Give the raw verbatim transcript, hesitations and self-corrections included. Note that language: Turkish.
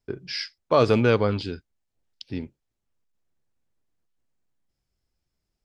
E, şu- bazen de yabancı diyeyim.